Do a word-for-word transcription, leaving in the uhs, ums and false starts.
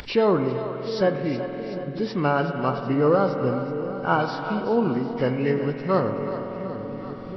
"Surely," said he, "this man must be your husband, as he only can live with her."